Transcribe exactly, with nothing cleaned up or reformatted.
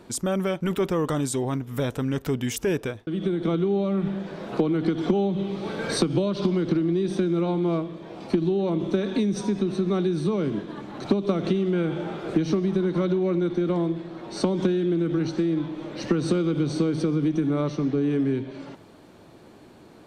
Smenve nuk do të organizohen vetëm në këto dy shtete. Vitin e kaluar, po në këtë kohë, së bashku me kryeministrin Rama, filluam të institucionalizojmë këto takime, e shumë vitin e kaluar në Tiranë, sonte jemi në Prishtinë, shpresoj dhe besoj se edhe vitin e ardhshëm do jemi